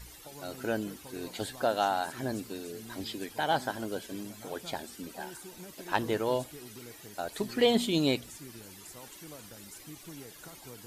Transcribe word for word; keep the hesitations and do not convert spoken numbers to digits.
어, 그런 그 교습가가 하는 그 방식을 따라서 하는 것은 옳지 않습니다. 반대로 어, 투플레인 스윙의